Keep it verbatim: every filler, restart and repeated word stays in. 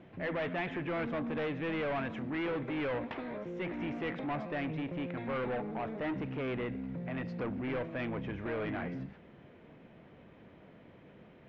Hey everybody, thanks for joining us on today's video on its real deal sixty-six Mustang G T convertible, authenticated, and it's the real thing, which is really nice.